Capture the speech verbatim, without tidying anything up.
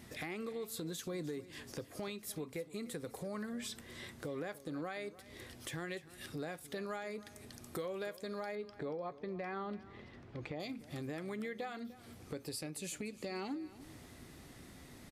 angled, so this way the, the points will get into the corners. Go left and right, turn it left and right, go left and right, go up and down, okay? And then when you're done, put the sensor sweep down,